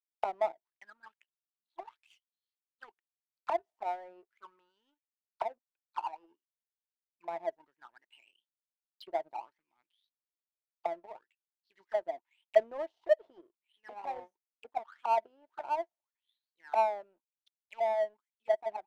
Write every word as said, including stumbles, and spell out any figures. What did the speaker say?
a month. And I'm like, what? Like, I'm sorry, for me, I, I, my husband does not want to pay two thousand dollars a month on board. He just doesn't. And nor should he, because it's a hobby for us. Yeah. Um, and yes, I have